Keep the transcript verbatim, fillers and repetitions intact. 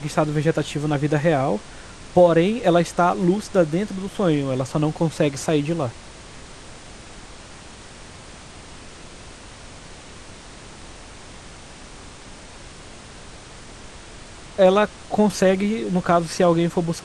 estado vegetativo na vida real, porém ela está lúcida dentro do sonho, ela só não consegue sair de lá. Ela consegue, no caso, se alguém for buscar